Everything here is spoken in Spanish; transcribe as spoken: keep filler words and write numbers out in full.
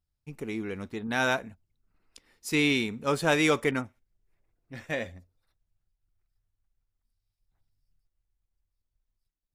Increíble, no tiene nada. Sí, o sea, digo que no.